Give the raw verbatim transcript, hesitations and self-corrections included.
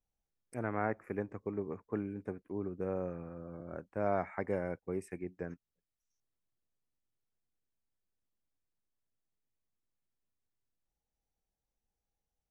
انا معاك في اللي انت كله كل اللي انت بتقوله ده. ده حاجة كويسة جدا.